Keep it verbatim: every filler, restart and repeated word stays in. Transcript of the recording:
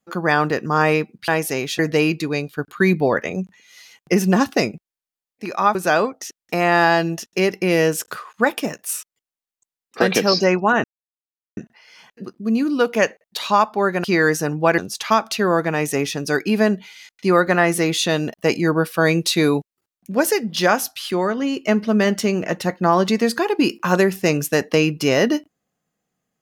around at my organization, are they doing for pre-boarding is nothing. The offer is out and it is crickets, crickets until day one. When you look at top organizations and what are top tier organizations, or even the organization that you're referring to, was it just purely implementing a technology? There's got to be other things that they did